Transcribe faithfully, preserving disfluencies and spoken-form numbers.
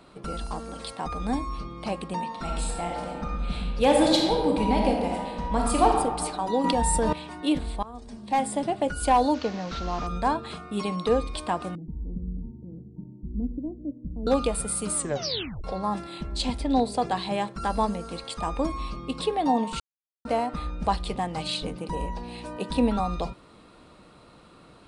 adlı kitabını təqdim etmək istərdim. Yazıcının bugünə qədər motivasiya psixologiyası, irfan, fəlsəfə və teologiya mövzularında iyirmi dörd kitabın motivasiya psixologiyası silsiləsi olan Çətin olsa da həyat davam edir kitabı iki min on üçdə Bakıda nəşr edilib. iki min on doqquz